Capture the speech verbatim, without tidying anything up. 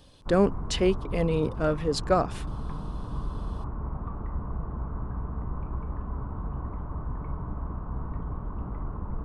Don't take any of his guff.